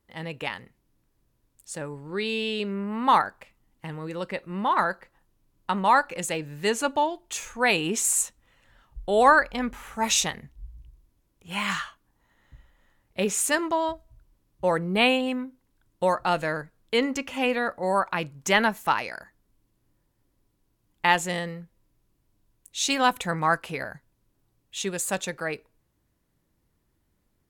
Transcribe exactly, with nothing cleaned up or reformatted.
and again. So remark. And when we look at mark, a mark is a visible trace or impression. Yeah. A symbol or name or other indicator or identifier. As in, she left her mark here. She was such a great